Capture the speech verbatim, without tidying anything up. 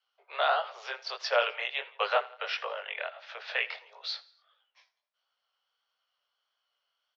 Na, sind soziale Medien Brandbeschleuniger für Fake News?